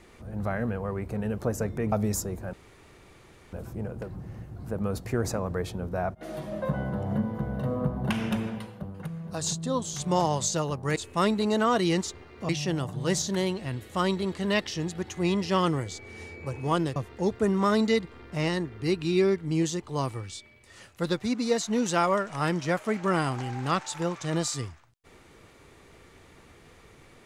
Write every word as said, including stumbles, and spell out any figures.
environment where we can, in a place like Big, obviously kind of, you know, the, the most pure celebration of that. A still small celebrates finding an audience, a of listening and finding connections between genres, but one that of open-minded and big-eared music lovers. For the P B S NewsHour, I'm Jeffrey Brown in Knoxville, Tennessee.